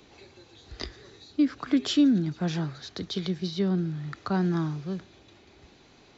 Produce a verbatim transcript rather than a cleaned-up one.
и включи мне пожалуйста телевизионные каналы